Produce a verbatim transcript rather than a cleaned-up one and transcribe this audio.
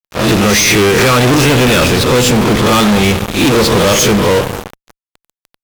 aktywność działa w różnych wymiarze. Społecznym, kulturalnym i gospodarczym, bo